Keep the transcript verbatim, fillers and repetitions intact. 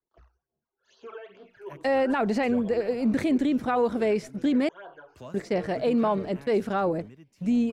Uh, nou, er zijn de, in het begin drie vrouwen geweest, drie mensen, moet ik zeggen, één man en twee vrouwen, die